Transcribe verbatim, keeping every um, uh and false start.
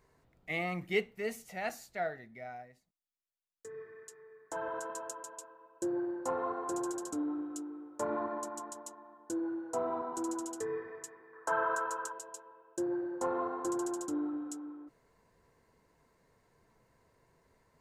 and get this test started, guys.